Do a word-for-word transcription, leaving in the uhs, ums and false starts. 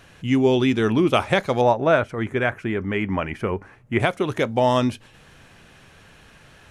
you will either lose a heck of a lot less or you could actually have made money. So you have to look at bonds